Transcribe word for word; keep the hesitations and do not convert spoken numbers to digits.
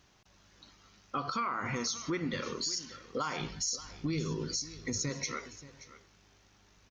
A car has windows, lights, wheels, et cetera.